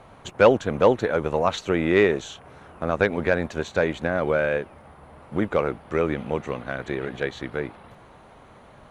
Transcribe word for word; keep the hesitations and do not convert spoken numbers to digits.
Just built and built it over the last three years, and I think we're getting to the stage now where we've got a brilliant mud run out here at J C B.